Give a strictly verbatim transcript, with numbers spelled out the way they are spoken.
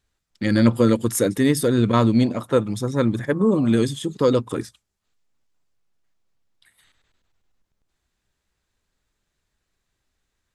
يعني انا كنت- لو كنت سالتني السؤال اللي بعده مين اكتر مسلسل بتحبه من يوسف شوقي كنت هقول لك قيصر.